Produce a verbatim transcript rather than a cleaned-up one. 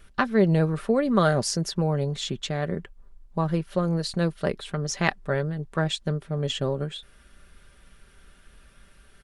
"I've ridden over forty miles since morning," she chattered, while he flung the snowflakes from his hat brim and brushed them from his shoulders.